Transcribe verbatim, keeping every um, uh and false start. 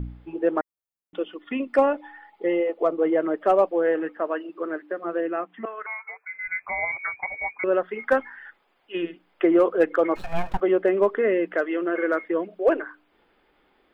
de mantenimiento de su finca. Eh, cuando ella no estaba, pues él estaba allí con el tema de la flora, de la finca, y que yo, el conocimiento que yo tengo que, que había una relación buena.